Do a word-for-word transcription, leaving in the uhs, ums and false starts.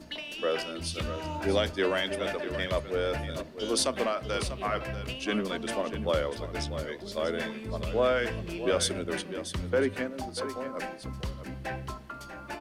residents, and we liked the arrangement that we came up with. And it was something I, that I genuinely just wanted to play. I was like, this is going to be exciting, fun to play. We also knew there was going to be confetti cannons at some point.